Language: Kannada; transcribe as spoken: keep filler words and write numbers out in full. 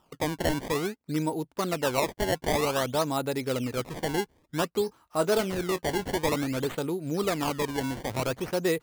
ತಂತ್ರಾಂಶವು ನಿಮ್ಮ ಉತ್ಪನ್ನದ ವಾಸ್ತವಪ್ರಾಯವಾದ ಮಾದರಿಗಳನ್ನು ರಚಿಸಲು ಮತ್ತು ಅದರ ಮೇಲೆ ಪರೀಕ್ಷೆಗಳನ್ನು ನಡೆಸಲು ಮೂಲ ಮಾದರಿಯನ್ನು ಸಹ ರಚಿಸದೆ